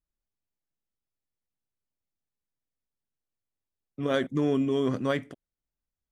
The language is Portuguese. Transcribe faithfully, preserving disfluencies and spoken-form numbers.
No, i- no, no, no iPod.